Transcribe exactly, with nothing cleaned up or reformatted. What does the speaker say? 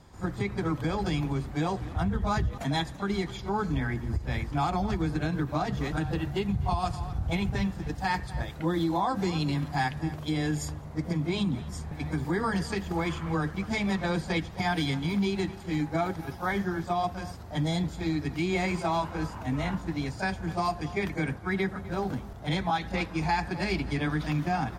particular building was built under budget, and that's pretty extraordinary these days. Not only was it under budget, but that it didn't cost anything to the taxpayer. Where you are being impacted is the convenience, because we were in a situation where if you came into Osage County and you needed to go to the treasurer's office and then to the D A's office and then to the assessor's office, you had to go to three different buildings, and it might take you half a day to get everything done.